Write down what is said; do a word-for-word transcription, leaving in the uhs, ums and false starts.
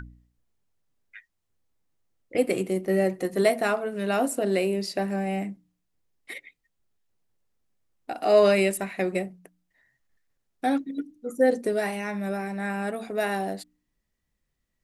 ايه ده ايه ده ده ده تلاتة عمرو بن العاص ولا ايه؟ مش فاهمة يعني. اه هي صح بجد. انا خلاص خسرت بقى يا عم بقى، انا هروح بقى.